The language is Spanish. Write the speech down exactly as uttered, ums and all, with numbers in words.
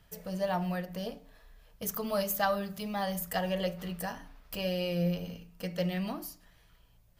Después de la muerte es como esa última descarga eléctrica que, que tenemos